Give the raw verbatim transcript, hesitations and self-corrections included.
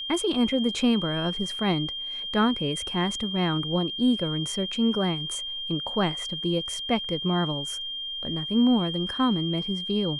As he entered the chamber of his friend, Dantes cast around one eager and searching glance in quest of the expected marvels, but nothing more than common met his view.